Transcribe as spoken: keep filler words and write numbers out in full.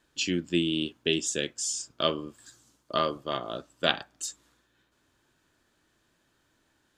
to the basics of, of uh, that.